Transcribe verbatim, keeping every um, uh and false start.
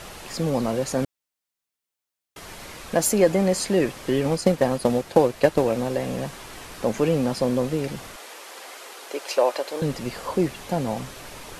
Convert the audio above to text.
sex månader sedan. När C D:n är slut bryr hon sig inte ens om att torka tårarna längre. De får rinna som de vill. Det är klart att hon inte vill skjuta någon.